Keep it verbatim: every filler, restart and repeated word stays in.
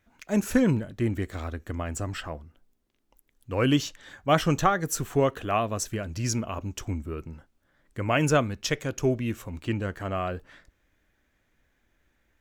Ein Film, den wir gerade gemeinsam schauen. Neulich war schon Tage zuvor klar, was wir an diesem Abend tun würden. Gemeinsam mit Checker Tobi vom Kinderkanal